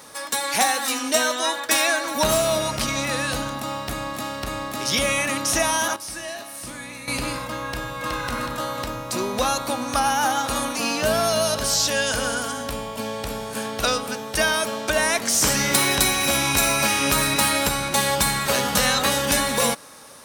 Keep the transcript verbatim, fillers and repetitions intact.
Have you never been woken? Anytime set free to walk a mile on the ocean of a dark black sea.